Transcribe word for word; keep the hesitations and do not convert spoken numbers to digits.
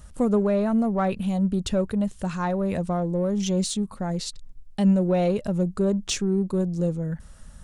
For the way on the right hand betokeneth the highway of our Lord Jesu Christ, and the way of a good true good liver.